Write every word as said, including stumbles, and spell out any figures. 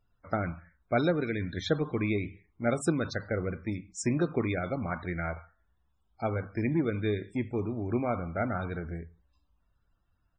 தான் பல்லவர்களின் ரிஷப கொடியை நரசிம்ம சக்கரவர்த்தி சிங்க கொடியாக மாற்றினார். அவர் திரும்பி வந்து இப்போது ஒரு மாதம்தான் ஆகிறது.